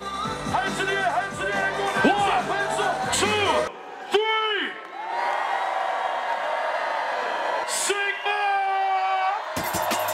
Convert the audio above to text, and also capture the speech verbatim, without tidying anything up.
한수리한수리 one, two, three.